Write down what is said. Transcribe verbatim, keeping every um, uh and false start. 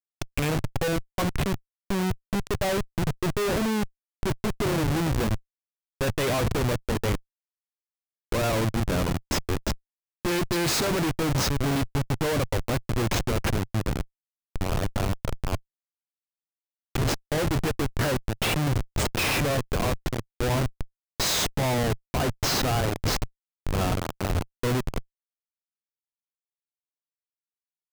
So many things that we need to go on about electrical structure, uh, just all the different types of cheese shoved onto one small, bite-sized uh,